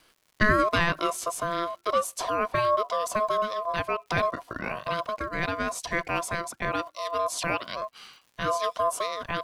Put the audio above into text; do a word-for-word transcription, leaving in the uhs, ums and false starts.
Oh, that is to say, it is terrifying to do something that you've never done before, and I think a lot of us talk ourselves out of even starting. As you can see, I